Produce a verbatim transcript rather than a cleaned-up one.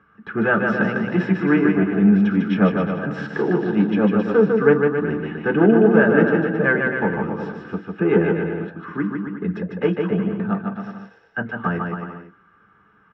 without saying disagreeable things to each other, and scolded each other so dreadfully that all their little fairy followers, for fear, would creep into acorn cups and hide.